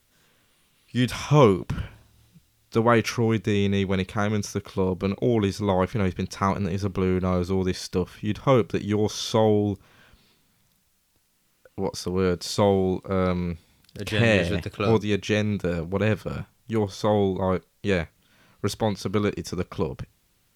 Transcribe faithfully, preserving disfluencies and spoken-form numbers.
you'd hope the way Troy Deeney, when he came into the club and all his life, you know, he's been touting that he's a Blue Nose, all this stuff. You'd hope that your sole, what's the word, sole um, care with the club, or the agenda, whatever, your sole, like, yeah, responsibility to the club